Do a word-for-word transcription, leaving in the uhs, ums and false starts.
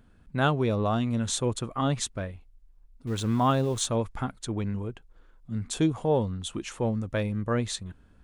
Now we are lying in a sort of ice bay. There is a mile or so of pack to windward, and two horns which form the bay embracing it.